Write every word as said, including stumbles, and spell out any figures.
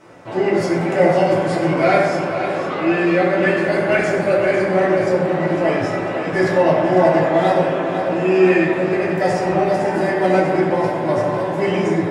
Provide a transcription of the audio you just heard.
Todos aqui as altas possibilidades e, obviamente, faz parte dessa estratégia da organização pública do país. Que tem escola boa, adequada e com educação boa, nós temos a igualdade de vida para a nossa população. Estou feliz